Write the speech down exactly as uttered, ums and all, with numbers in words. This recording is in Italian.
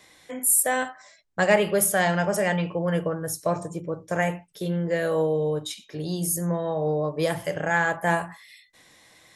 Magari questa è una cosa che hanno in comune con sport tipo trekking o ciclismo o via ferrata.